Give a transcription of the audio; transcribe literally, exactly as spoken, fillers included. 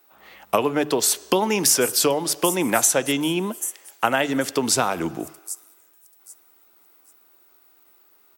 A robíme to s plným srdcom, s plným nasadením a nájdeme v tom záľubu.